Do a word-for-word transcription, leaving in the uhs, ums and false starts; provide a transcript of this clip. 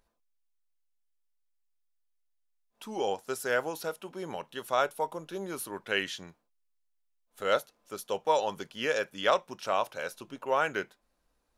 Two of the servos have to be modified for continuous rotation. First, the stopper on the gear at the output shaft has to be grinded.